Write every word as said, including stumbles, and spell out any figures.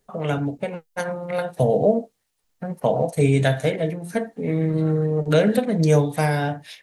Còn là một cái lăng lăng cổ lăng cổ thì Đạt thấy là du khách ừm, đến rất là nhiều, và